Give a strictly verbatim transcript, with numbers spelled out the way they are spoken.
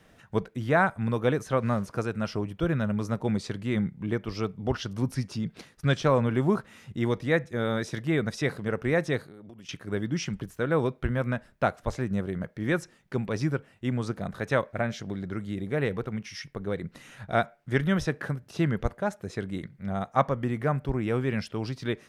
Вот я много лет, сразу надо сказать нашей аудитории, наверное, мы знакомы с Сергеем лет уже больше двадцати, с начала нулевых, и вот я э, Сергею на всех мероприятиях, будучи когда ведущим, представлял вот примерно так в последнее время: певец, композитор и музыкант. Хотя раньше были другие регалии, об этом мы чуть-чуть поговорим. А, вернемся к теме подкаста, Сергей. А, а по берегам туры. Я уверен, что у жителей